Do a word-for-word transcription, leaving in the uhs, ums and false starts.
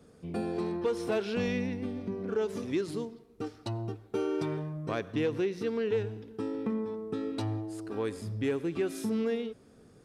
Пассажиров везут по белой земле сквозь белые сны.